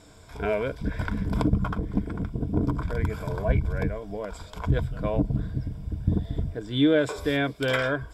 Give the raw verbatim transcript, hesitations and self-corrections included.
out of it. Try to get the light right. Oh boy, it's difficult. Has a U S stamp there.